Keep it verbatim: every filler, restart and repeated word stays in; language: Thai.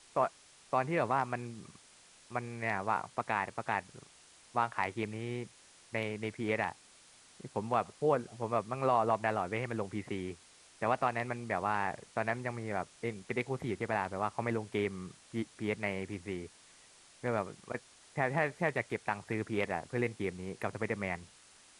ตอนตอนที่แบบว่ามันมันเนี่ยว่าประกาศประกาศวางขายเกมนี้ในในพีเอสอ่ะผมแบบโคตรผมแบบมั่งรอรอบดาวน์โหลดไว้ให้มันลงพีซีแต่ว่าตอนนั้นมันแบบว่าตอนนั้นยังมีแบบเป็นเป็นเอ็กซ์คลูซีฟใช่ไหมล่ะแบบว่าเขาไม่ลงเกมพีเอสในพีซีก็แบบว่าแทบแทบแทบจะเก็บตังค์ซื้อพีเอสอ่ะเพื่อเล่นเกมนี้กับสไปเดอร์แมน